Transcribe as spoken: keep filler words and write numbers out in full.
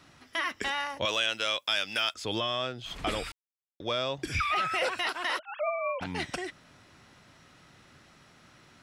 Orlando, I am not Solange. I don't well. mm.